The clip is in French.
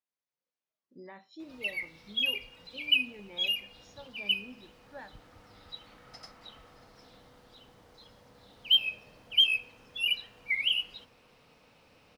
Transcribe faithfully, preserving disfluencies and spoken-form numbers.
La filière bio-réunionnaise s'organise peu à peu.